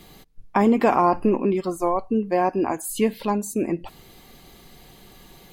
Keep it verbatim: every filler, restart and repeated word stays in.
Einige Arten und ihre Sorten werden als Zierpflanzen in